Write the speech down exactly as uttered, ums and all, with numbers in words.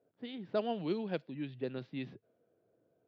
See, someone will have to use Genesis